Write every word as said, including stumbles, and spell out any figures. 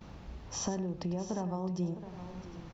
салют я воровал деньги